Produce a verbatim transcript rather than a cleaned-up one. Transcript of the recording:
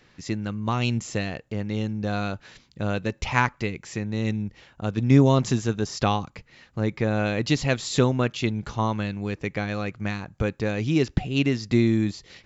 in the mindset and in uh, uh, the tactics and in uh, the nuances of the stock. Like, uh, I just have so much in common with a guy like Matt. But uh, he has paid his dues,